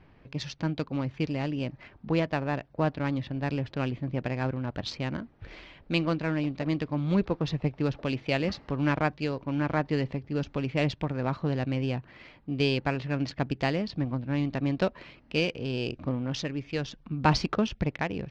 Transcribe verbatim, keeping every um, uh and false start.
que eso es tanto como decirle a alguien, voy a tardar cuatro años en darle usted la licencia para que abra una persiana. Me he encontrado en un ayuntamiento con muy pocos efectivos policiales, por una ratio, con una ratio de efectivos policiales por debajo de la media de, para las grandes capitales. Me encontré en un ayuntamiento que eh, con unos servicios básicos precarios.